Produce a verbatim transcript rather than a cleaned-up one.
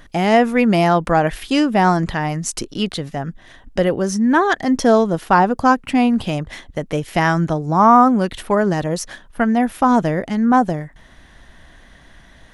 Every mail brought a few valentines to each of them, but it was not until the five o'clock train came that they found the long-looked-for letters from their father and mother.